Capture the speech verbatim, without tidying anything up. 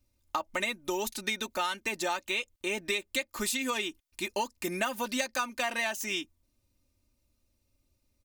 ਆਪਣੇ ਦੋਸਤ ਦੀ ਦੁਕਾਨ 'ਤੇ ਜਾ ਕੇ ਇਹ ਦੇਖ ਕੇ ਖੁਸ਼ੀ ਹੋਈ ਕਿ ਉਹ ਕਿੰਨਾ ਵਧੀਆ ਕੰਮ ਕਰ ਰਿਹਾ ਸੀ।